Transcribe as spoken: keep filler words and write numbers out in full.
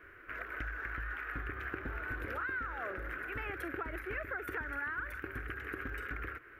Wow! You made it through quite a few first time around.